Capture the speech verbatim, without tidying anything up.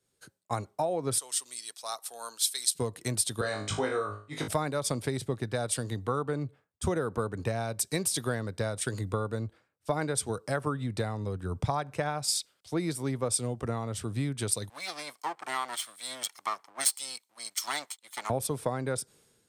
on all of the social media platforms, Facebook, Instagram, Twitter. You can find us on Facebook at Dad's Drinking Bourbon, Twitter at Bourbon Dads, Instagram at Dad's Drinking Bourbon. Find us wherever you download your podcasts. Please leave us an open and honest review, just like we leave open and honest reviews about the whiskey we drink. You can also find us